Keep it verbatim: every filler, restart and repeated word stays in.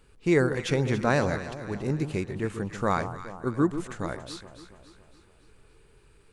Here, a change of dialect would indicate a different tribe or group of tribes.